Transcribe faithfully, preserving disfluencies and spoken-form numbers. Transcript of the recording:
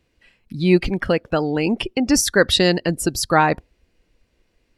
You can click the link in description and subscribe